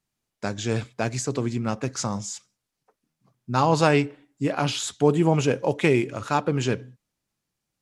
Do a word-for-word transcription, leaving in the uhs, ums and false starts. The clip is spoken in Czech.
Takže takisto to vidím na Texans. Naozaj je až s podivom, že OK, chápem, že